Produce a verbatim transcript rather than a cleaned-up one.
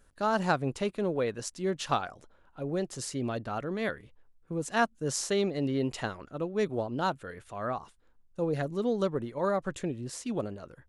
God having taken away this dear child, I went to see my daughter Mary, who was at this same Indian town, at a wigwam not very far off, though we had little liberty or opportunity to see one another.